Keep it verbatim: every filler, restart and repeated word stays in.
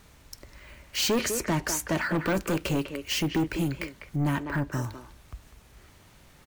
She expects that her birthday cake should be pink, not purple.